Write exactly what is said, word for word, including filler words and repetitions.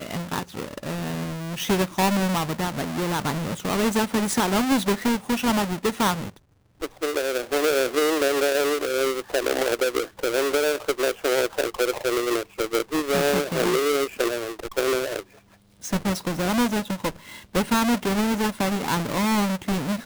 انقدر شیر خام و مواد اولیه لبنیات رو. آقای ظفری سلام، روز بخیر، خوش آمدید، بفرمایید. بسم الله الرحمن الرحیم. من دارم سلام و ادب احترام دارم خدمت شما سرکار خانم نصرآبادی و همه شنوندگان عزیز. سپاسگزارم ازتون. خب بفرمایید جناب ظفری، الان توی این